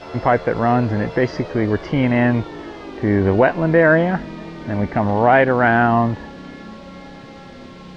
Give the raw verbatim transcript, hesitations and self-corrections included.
pipe that runs, and it basically, we're teeing in to the wetland area, and we come right around